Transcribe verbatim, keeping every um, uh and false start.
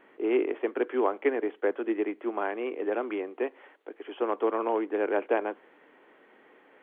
e sempre più anche nel rispetto dei diritti umani e dell'ambiente, perché ci sono attorno a noi delle realtà